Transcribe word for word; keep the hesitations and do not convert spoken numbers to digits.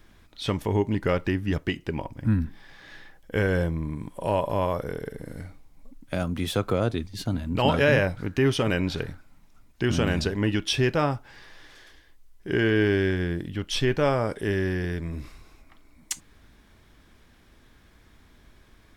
som forhåbentlig gør det, vi har bedt dem om. Ikke? Mm. Øhm, og, og, øh... ja, om de så gør det, det er sådan en anden Nå, snak. ja, ja, det er jo så en anden sag. Det er jo sådan en anden sag. Men jo tættere, øh, jo tættere, øh,